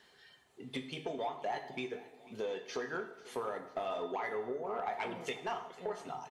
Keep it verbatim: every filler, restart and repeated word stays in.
Do people want that to be the, the trigger for a, a wider war? I, I would think no, of course not.